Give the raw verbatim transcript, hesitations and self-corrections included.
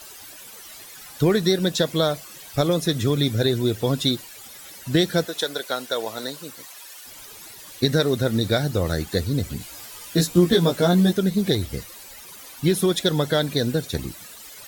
थोड़ी देर में चपला फलों से झोली भरे हुए पहुंची। देखा तो चंद्रकांता वहां नहीं है। इधर उधर निगाह दौड़ाई, कहीं नहीं। इस टूटे मकान में तो नहीं गई है, ये सोचकर मकान के अंदर चली।